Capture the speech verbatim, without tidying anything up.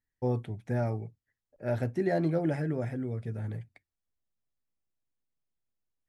وبتاع. اخدت لي يعني جولة حلوة حلوة كده هناك.